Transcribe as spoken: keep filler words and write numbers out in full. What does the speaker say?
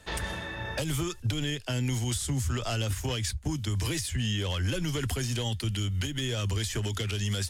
Elle veut donner un nouveau souffle à la Foire Expo de Bressuire. La nouvelle présidente de B B A Bressuire Bocage Animation